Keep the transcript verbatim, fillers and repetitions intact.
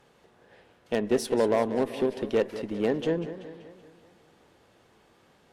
And this will allow more fuel to get to the engine